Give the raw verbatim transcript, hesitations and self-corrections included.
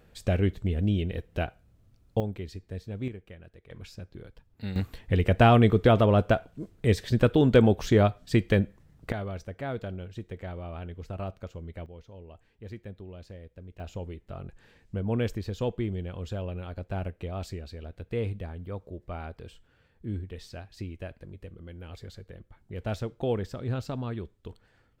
sitä rytmiä niin, että onkin sitten siinä virkeänä tekemässä työtä. Mm. Eli tämä on niin kuin tällä tavalla, että ensiksi niitä tuntemuksia, sitten käydään sitä käytännön, sitten käydään vähän niin kuin sitä ratkaisua, mikä voisi olla, ja sitten tulee se, että mitä sovitaan. Me monesti se sopiminen on sellainen aika tärkeä asia siellä, että tehdään joku päätös yhdessä siitä, että miten me mennään asiassa eteenpäin. Ja tässä koodissa on ihan sama juttu.